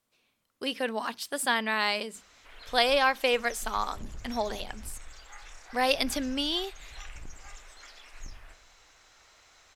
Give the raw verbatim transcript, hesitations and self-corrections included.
We could watch the sunrise, play our favorite song, and hold hands, right? And to me,